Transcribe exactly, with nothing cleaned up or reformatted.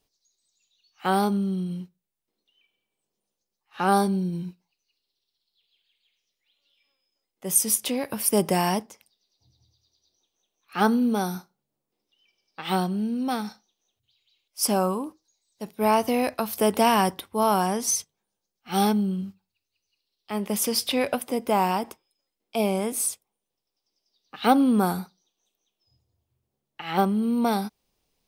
عم عم. The sister of the dad. عمة عمة. So the brother of the dad was عم, and the sister of the dad is عمة عمة.